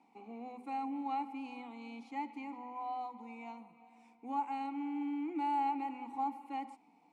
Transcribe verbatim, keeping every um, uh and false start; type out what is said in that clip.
فهو في عيشة راضية وأما من خفت